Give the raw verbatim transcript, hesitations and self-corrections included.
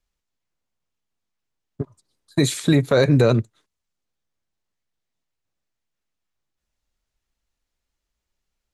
Ich will ihn verändern.